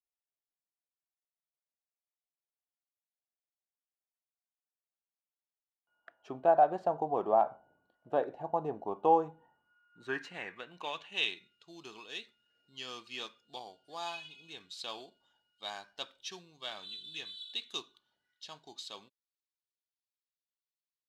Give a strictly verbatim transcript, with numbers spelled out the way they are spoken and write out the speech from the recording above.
Chúng ta đã viết xong câu mở đoạn. Vậy theo quan điểm của tôi, giới trẻ vẫn có thể thu được lợi ích nhờ việc bỏ qua những điểm xấu và tập trung vào những điểm tích cực trong cuộc sống.